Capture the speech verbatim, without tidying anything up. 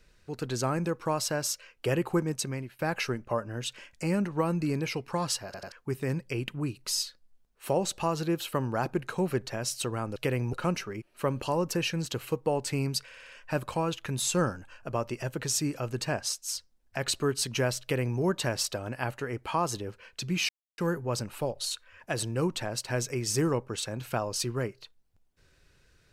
to design their process, get equipment to manufacturing partners, and run the initial process within eight weeks. False positives from rapid COVID tests around the getting country, from politicians to football teams, have caused concern about the efficacy of the tests. Experts suggest getting more tests done after a positive to be sure it wasn't false, as no test has a zero percent fallacy rate.